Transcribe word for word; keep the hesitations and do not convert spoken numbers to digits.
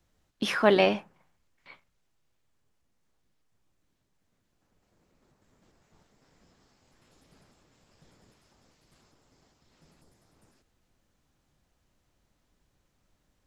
Híjole.